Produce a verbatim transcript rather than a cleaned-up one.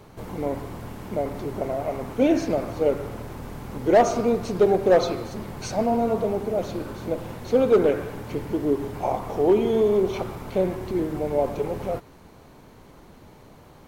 のなんていうかな、あのベースなんです。グラスルーツデモクラシーですね。草の根のデモクラシーですね。それでね、結局ああこういう発見というものはデモクラ